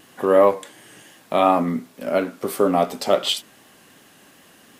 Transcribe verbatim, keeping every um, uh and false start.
grow. Um, I'd prefer not to touch